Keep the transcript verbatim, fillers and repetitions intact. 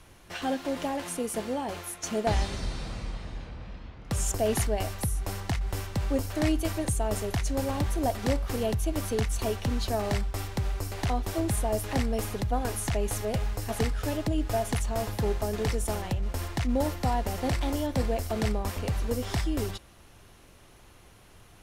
colourful galaxies of lights to them. Space whips, with three different sizes to allow to let your creativity take control. Our full-size and most advanced Space Whip has incredibly versatile full bundle design, more fibre than any other whip on the market with a huge